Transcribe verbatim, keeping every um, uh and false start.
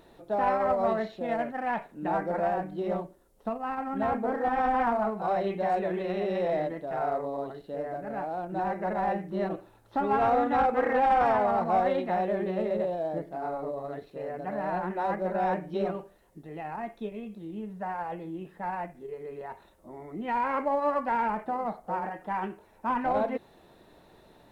Того щедро наградил, славно брал, ой, да люли, того щедро наградил, славно брал, ой, да люли, того щедро наградил. Для Киргиза ходил я, у меня богатов паркан, а ну